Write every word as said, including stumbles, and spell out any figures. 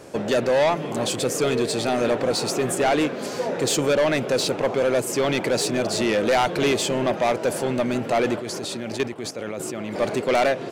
Biadò, l'associazione diocesana delle opere assistenziali che su Verona intesse proprio relazioni e crea sinergie. Le A C L I sono una parte fondamentale di queste sinergie, di queste relazioni, in particolare